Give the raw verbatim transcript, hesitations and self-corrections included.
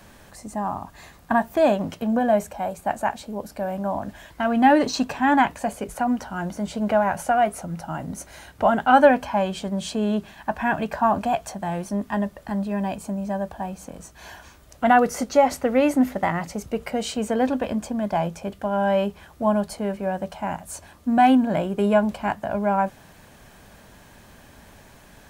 are. And I think in Willow's case that's actually what's going on. Now we know that she can access it sometimes and she can go outside sometimes, but on other occasions she apparently can't get to those and, and, and urinates in these other places. And I would suggest the reason for that is because she's a little bit intimidated by one or two of your other cats, mainly the young cat that arrived.